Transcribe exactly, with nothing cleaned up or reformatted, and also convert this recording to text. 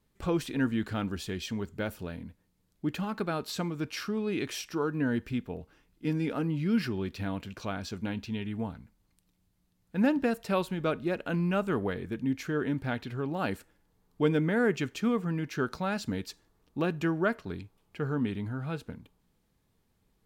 post-interview conversation with Beth Lane, we talk about some of the truly extraordinary people in the unusually talented class of nineteen eighty-one. And then Beth tells me about yet another way that New Trier impacted her life when the marriage of two of her New Trier classmates led directly to her meeting her husband.